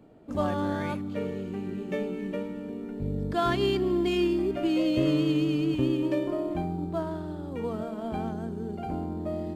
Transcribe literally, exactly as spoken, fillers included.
Bye, Marie. Kainibig bawal